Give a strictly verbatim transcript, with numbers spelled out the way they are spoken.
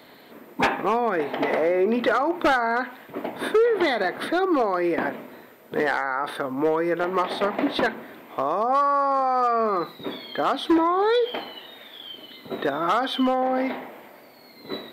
Mooi. Nee, niet opa. Vuurwerk, veel mooier. Nou ja, veel mooier, dat mag ze ook niet zeggen. Oh, dat is mooi. Dat is mooi.